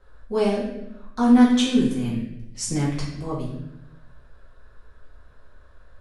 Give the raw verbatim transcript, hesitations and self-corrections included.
Well, I'm not you then, snapped Bobby.